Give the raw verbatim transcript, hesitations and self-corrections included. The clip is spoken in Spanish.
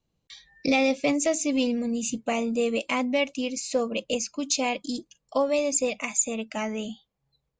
La Defensa Civil Municipal debe advertir sobre, escuchar y obedecer acerca de